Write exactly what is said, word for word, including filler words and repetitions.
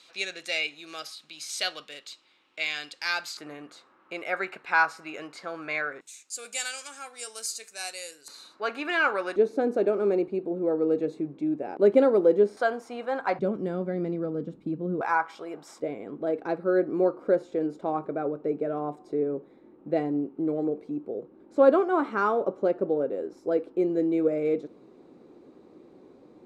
At the end of the day, you must be celibate and abstinent in every capacity until marriage. So again, I don't know how realistic that is. Like, even in a religious sense, I don't know many people who are religious who do that. Like, in a religious sense even, I don't know very many religious people who actually abstain. Like, I've heard more Christians talk about what they get off to than normal people. So I don't know how applicable it is, like, in the new age.